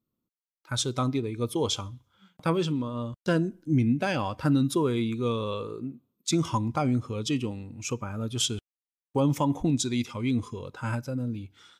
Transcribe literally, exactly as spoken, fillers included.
他是当地的一个座商。他为什么在明代啊，他能作为一个京杭大运河这种说白了就是官方控制的一条运河，他还在那里